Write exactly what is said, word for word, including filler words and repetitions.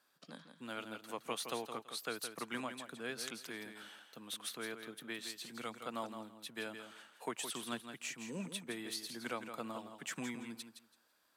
Наверное, это вопрос того, как ставится проблематика, да, если ты там искусствовед, у тебя есть телеграм-канал, но тебе хочется узнать, почему у тебя есть телеграм-канал, почему именно